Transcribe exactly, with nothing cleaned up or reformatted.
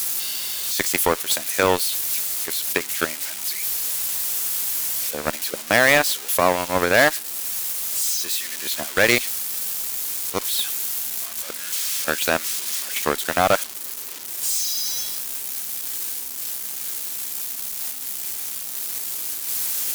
sixty-four percent hills gives a big drain penalty. They're running to Almeria, so we'll follow them over there. This unit is now ready. Whoops. Merge them. March towards Granada.